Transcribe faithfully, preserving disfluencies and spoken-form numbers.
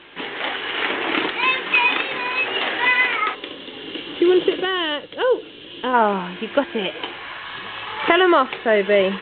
Do you want it back? Oh, oh, you got it. Tell them off, Toby.